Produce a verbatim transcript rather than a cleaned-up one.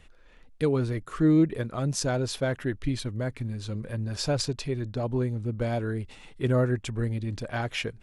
It was a crude and unsatisfactory piece of mechanism and necessitated doubling of the battery in order to bring it into action.